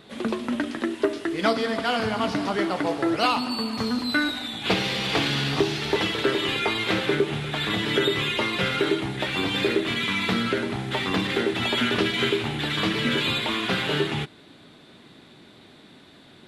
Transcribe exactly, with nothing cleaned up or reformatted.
Y no tienen ganas de llamarse Javier tampoco, ¿verdad?